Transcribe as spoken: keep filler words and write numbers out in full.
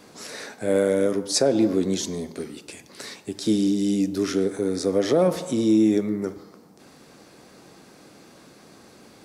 рубця лівої ніжньої повіки, який їй дуже заважав. І